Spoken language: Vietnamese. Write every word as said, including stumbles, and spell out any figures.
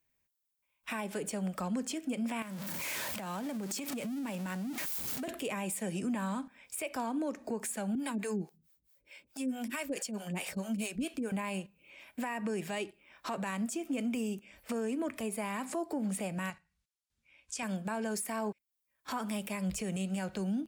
Hai vợ chồng có một chiếc nhẫn vàng. Đó là một chiếc nhẫn may mắn. Bất kỳ ai sở hữu nó sẽ có một cuộc sống no đủ. Nhưng hai vợ chồng lại không hề biết điều này. Và bởi vậy, họ bán chiếc nhẫn đi với một cái giá vô cùng rẻ mạt. Chẳng bao lâu sau, họ ngày càng trở nên nghèo túng.